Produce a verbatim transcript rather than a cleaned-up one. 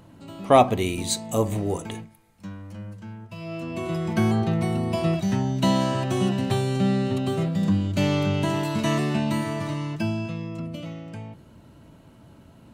Properties of wood.